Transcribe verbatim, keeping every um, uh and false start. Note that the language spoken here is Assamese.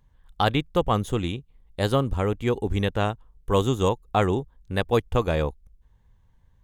আদিত্য পাঞ্চোলী এজন ভাৰতীয় অভিনেতা, প্ৰযোজক আৰু নেপথ্য গায়ক।